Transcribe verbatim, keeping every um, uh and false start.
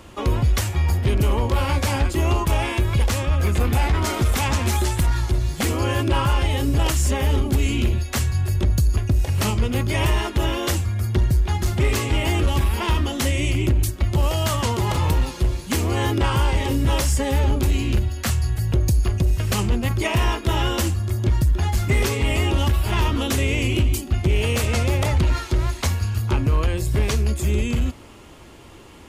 You know I got your back. As a matter of fact, you and I and us and we coming together, being a family. Oh, you and I and us and we coming together, being a family. Yeah, I know it's been too